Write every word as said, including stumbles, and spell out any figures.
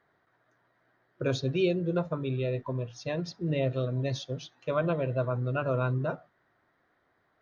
Procedien d'una família de comerciants neerlandesos que van haver d'abandonar Holanda.